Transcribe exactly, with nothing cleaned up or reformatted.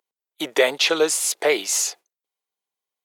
Edentulous space.